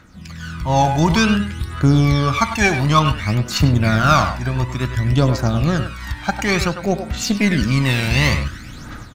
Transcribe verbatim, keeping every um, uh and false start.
어, 모든 그 학교의 운영 방침이나 이런 것들의 변경사항은 학교에서 꼭 십 일 이내에